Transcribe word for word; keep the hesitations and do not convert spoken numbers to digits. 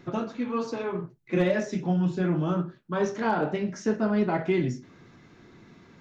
tanto que você cresce como ser humano, mas, cara, tem que ser também daqueles